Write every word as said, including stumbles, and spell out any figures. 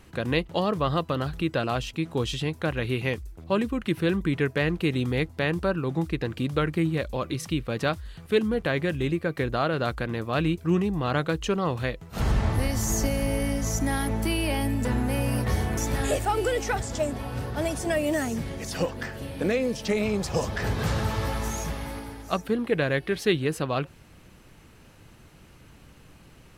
करने और वहां पनाह की तलाश की कोशिशें कर रहे हैं। हॉलीवुड की फिल्म पीटर पैन के रीमेक पैन पर लोगों की तनकीद बढ़ गई है और इसकी वजह फिल्म में टाइगर लिली का किरदार अदा करने वाली रूनी मारा का चुनाव है। If I'm gonna trust you, I need to know your name. It's Hook. The name's James Hook. अब फिल्म के डायरेक्टर से ये सवाल